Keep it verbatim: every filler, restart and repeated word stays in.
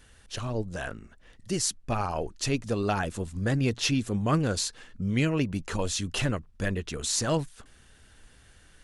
Shall then this bow take the life of many a chief among us, merely because you cannot bend it yourself?